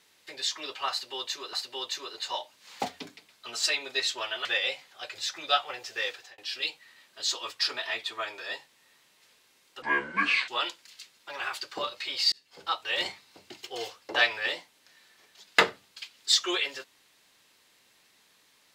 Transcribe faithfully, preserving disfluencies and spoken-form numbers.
thing to screw the plasterboard to at the board to at the top. And the same with this one. And there, I can screw that one into there potentially and sort of trim it out around there. But this one, I'm going to have to put a piece up there or down there, screw it into